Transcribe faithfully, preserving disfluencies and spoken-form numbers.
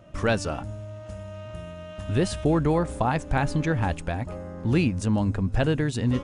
Preza. This four-door, five-passenger hatchback leads among competitors in its